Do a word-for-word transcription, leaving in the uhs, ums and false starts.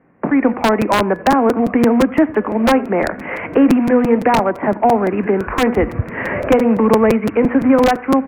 Freedom Party on the ballot will be a logistical nightmare. eighty million ballots have already been printed. Getting Buthelezi into the electoral